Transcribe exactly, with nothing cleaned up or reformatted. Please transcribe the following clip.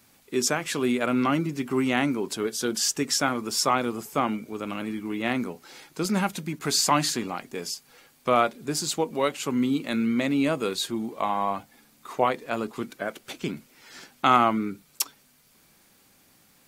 it's actually at a ninety degree angle to it, so it sticks out of the side of the thumb with a ninety degree angle. It doesn't have to be precisely like this, but this is what works for me and many others who are quite eloquent at picking. Um,